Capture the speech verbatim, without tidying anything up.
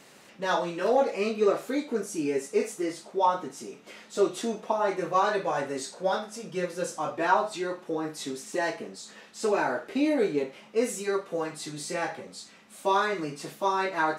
Now we know what angular frequency is. It's this quantity. So two pi divided by this quantity gives us about zero point two seconds. So our period is zero point two seconds. Finally, to find our